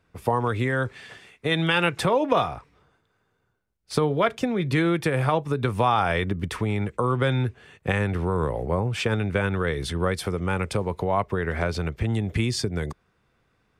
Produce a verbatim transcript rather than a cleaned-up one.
a farmer here in Manitoba. So what can we do to help the divide between urban and rural? Well, Shannon Van Raes, who writes for the Manitoba Cooperator, has an opinion piece in the